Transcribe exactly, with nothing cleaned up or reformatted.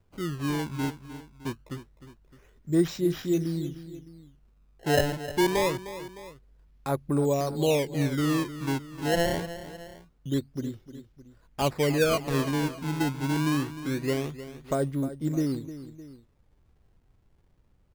Besisieli kole akploa mo ile bekpri afolia ile ile bruni ile faju ile